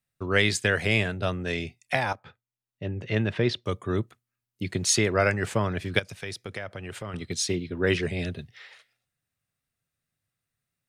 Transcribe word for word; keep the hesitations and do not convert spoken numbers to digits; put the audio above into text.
raise their hand on the app and in the Facebook group. You can see it right on your phone. If you've got the Facebook app on your phone, you can see it. You can raise your hand and